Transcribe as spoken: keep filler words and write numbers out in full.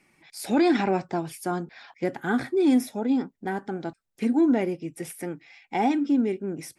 Сурын Харватай болсон. Тэгээд анхны энэ сурын наадамд тэргүүн байрыг эзэлсэн аймгийн мэргэн